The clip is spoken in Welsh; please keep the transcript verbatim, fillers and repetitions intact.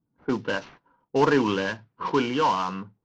rhywbeth o rywle, chwilio am